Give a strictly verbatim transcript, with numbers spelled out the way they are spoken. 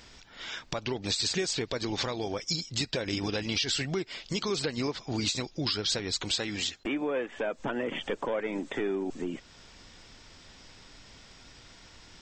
Подробности следствия по делу Фролова и детали его дальнейшей судьбы Николас Данилов выяснил уже в Советском Союзе.